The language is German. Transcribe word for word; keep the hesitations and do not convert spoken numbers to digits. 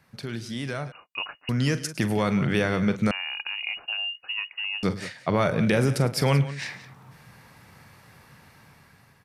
natürlich jeder exponiert geworden wäre mit einer. Aber in der Situation